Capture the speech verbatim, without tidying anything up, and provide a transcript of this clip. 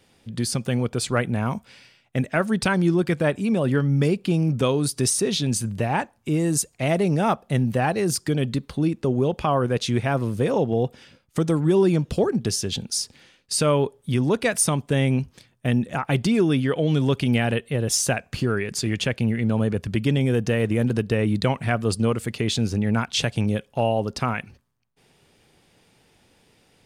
do something with this right now. And every time you look at that email, you're making those decisions. That is adding up, and that is going to deplete the willpower that you have available for the really important decisions. So you look at something, and ideally, you're only looking at it at a set period. So you're checking your email maybe at the beginning of the day, the end of the day. You don't have those notifications, and you're not checking it all the time.